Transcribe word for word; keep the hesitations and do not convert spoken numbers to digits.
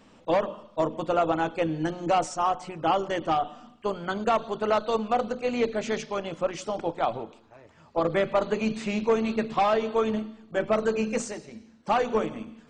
और और पुतला बना के नंगा साथ ही डाल देता, तो नंगा पुतला तो मर्द के लिए कशिश कोई नहीं, फरिश्तों को क्या होगी। और बेपर्दगी थी कोई नहीं कि था ही कोई नहीं, बेपर्दगी किससे थी, था ही कोई नहीं।